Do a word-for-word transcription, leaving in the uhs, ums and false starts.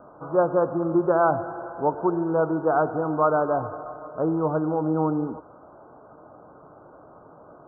محدثة بدعة وكل بدعة ضلالة. أيها المؤمنون،